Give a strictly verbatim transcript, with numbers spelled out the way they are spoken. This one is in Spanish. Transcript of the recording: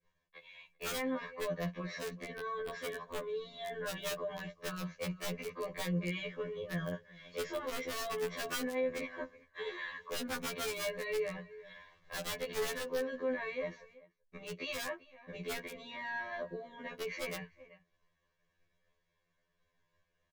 Eran mascotas, por suerte no, no se los comían, no había como estos estanques con cangrejos ni nada. Eso me hubiese dado mucha pena, yo creo, cuando pequeña en realidad. Aparte que yo recuerdo que una vez mi tía, mi tía tenía una pecera.